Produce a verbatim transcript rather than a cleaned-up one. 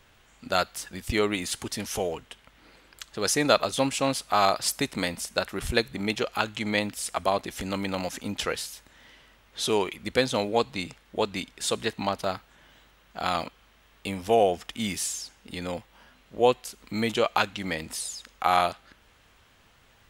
that the theory is putting forward. So we're saying that assumptions are statements that reflect the major arguments about a phenomenon of interest. So it depends on what the what the subject matter uh, involved is. You know, what major arguments are